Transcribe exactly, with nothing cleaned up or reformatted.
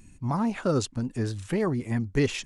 My husband is very ambitious.